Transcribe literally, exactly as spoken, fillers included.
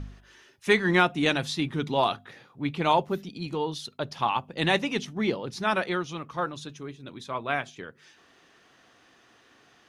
Figuring out the N F C, good luck. We can all put the Eagles atop, and I think it's real. It's not an Arizona Cardinals situation that we saw last year.